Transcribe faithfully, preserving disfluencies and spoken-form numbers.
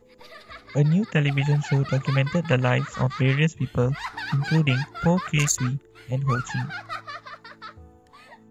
A new television show documented the lives of various people, including Po Kay Swee and Ho Ching.